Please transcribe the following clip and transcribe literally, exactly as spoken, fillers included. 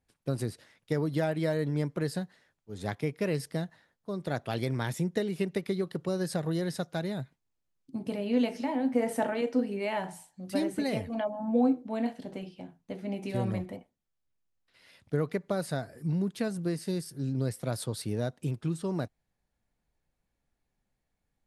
Entonces, ¿qué voy a haría en mi empresa? Pues ya que crezca, contrato a alguien más inteligente que yo que pueda desarrollar esa tarea. Increíble, claro, que desarrolle tus ideas. Me parece que es Simple, una muy buena estrategia, ¿sí o no? definitivamente. Pero ¿qué pasa? Muchas veces nuestra sociedad, incluso